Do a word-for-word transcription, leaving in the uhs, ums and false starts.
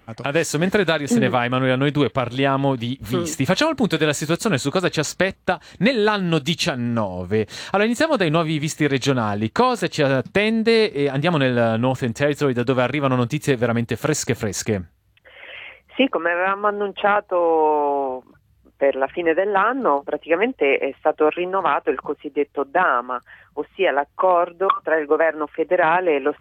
Adesso, mentre Dario se ne va, Emanuela, noi due parliamo di visti. Facciamo il punto della situazione su cosa ci aspetta nell'anno diciannove. Allora, iniziamo dai nuovi visti regionali. Cosa ci attende? E andiamo nel Northern Territory, da dove arrivano notizie veramente fresche fresche. Sì, come avevamo annunciato per la fine dell'anno, praticamente è stato rinnovato il cosiddetto D A M A, ossia l'accordo tra il governo federale e lo